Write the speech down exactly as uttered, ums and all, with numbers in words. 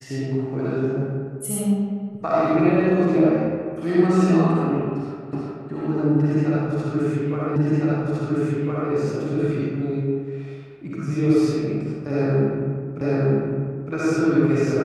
Sim, concordo. Pá, e para mim é aquilo que é. Tu uma cena também. Ter uma grande identidade com fotografia, guarda a identidade com fotografia, guarda essa fotografia comigo. E que dizia o seguinte: ehm, ehm, para saber o que é ser